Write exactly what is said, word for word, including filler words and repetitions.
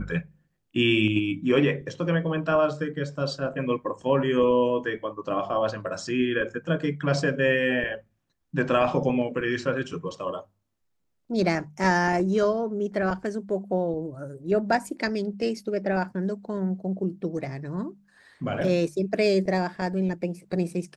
Y, y oye, esto que me comentabas de que estás haciendo el portfolio, de cuando trabajabas en Brasil, etcétera, ¿qué clase de, de trabajo como periodista has hecho tú hasta ahora? Mira, ah, yo, mi trabajo es un poco, ah, yo básicamente estuve trabajando con, con cultura, ¿no? Vale. Eh, siempre he trabajado en la prensa prensa